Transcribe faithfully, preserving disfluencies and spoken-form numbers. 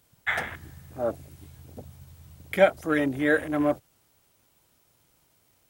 uh, cut for in here, and I'm going to